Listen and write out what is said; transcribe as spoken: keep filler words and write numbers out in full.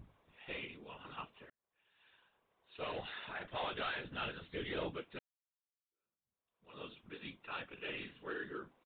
Hey, well, I'm out there. So I apologize, not in the studio, but uh, one of those busy type of days where you're